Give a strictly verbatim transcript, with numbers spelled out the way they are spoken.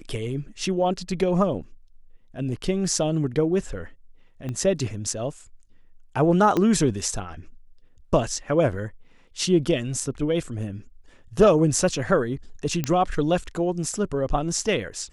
came, she wanted to go home, and the king's son would go with her, and said to himself, "I will not lose her this time." But, however, she again slipped away from him, though in such a hurry that she dropped her left golden slipper upon the stairs.